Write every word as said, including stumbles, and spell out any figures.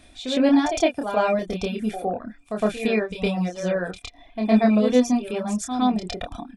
She would not take a flower the day before, for fear of being observed, and her motives and feelings commented upon.